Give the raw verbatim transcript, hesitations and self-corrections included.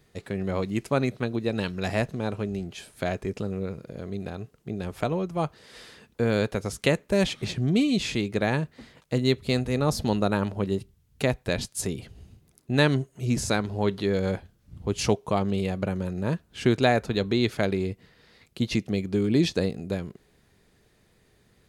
egy könyvben, hogy itt van, itt meg ugye nem lehet, mert hogy nincs feltétlenül minden, minden feloldva. Ö, tehát az kettes, és mélységre egyébként én azt mondanám, hogy egy kettes C. Nem hiszem, hogy, hogy sokkal mélyebbre menne. Sőt, lehet, hogy a B felé kicsit még dől is, de, de